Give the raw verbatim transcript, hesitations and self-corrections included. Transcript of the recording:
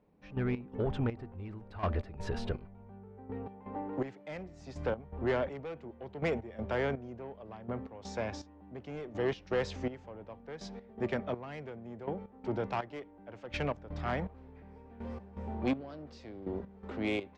automated needle targeting system. With N system, we are able to automate the entire needle alignment process, making it very stress-free for the doctors. They can align the needle to the target at a fraction of the time. We want to create